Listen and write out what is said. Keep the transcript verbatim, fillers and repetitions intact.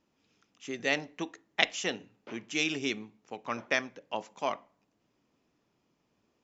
She then took action to jail him for contempt of court.